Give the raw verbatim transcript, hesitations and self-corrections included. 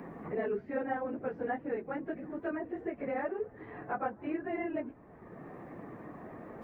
en alusión a unos personajes de cuento que justamente se crearon a partir de la